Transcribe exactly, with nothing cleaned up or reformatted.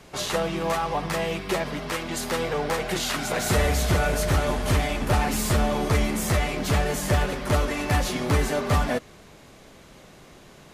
Show you how I make everything just fade away. Cause she's like sex, drugs, cocaine, body so insane, jealous of the clothing that she wears up on her.